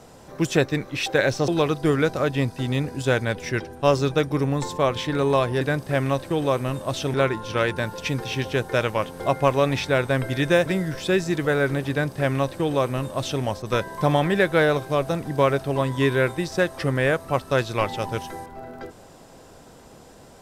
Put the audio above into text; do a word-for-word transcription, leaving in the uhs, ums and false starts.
Bu çətin işdə əsas yolları Dövlət Agentliyinin üzərinə düşür. Hazırda qurumun sifarişi ilə layihə edən təminat yollarının açılışları icra edən tikinti şirkətləri var. Aparılan işlərdən biri də yüksək zirvələrinə gedən təminat yollarının açılmasıdır. Tamamilə qayalıqlardan ibarət olan yerlərdə isə köməyə partlayıcılar çatır.